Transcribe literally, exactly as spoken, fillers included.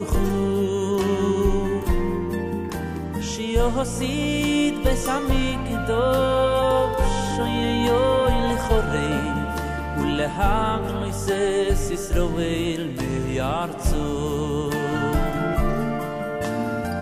Yosid besamik dov shoyoy lichorei ulehag noises Israel meyartzu